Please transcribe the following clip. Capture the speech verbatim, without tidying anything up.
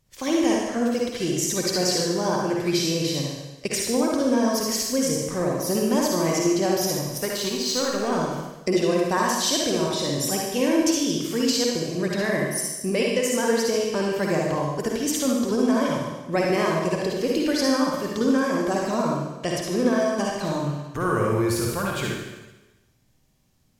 Find that perfect piece to express your love and appreciation. Explore Blue Nile's exquisite pearls and mesmerizing gemstones that she's sure to love. Enjoy fast shipping options like guaranteed free shipping and returns. Make this Mother's Day unforgettable with a piece from Blue Nile. Right now, get up to fifty percent off at Blue Nile dot com. That's Blue Nile dot com. Burrow is the furniture.